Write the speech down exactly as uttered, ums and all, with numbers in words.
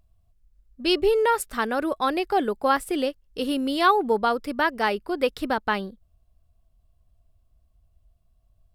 ବିଭିନ୍ନ ସ୍ଥାନରୁ ଅନେକ ଲୋକ ଆସିଲେ ଏହି ମିଆଁଉ ବୋବାଉଥିବା ଗାଈକୁ ଦେଖିବା ପାଇଁ ।